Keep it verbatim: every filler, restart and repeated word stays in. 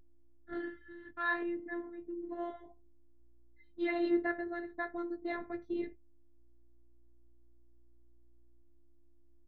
Ai, isso é muito bom. E aí, tá pensando em ficar quanto tempo aqui?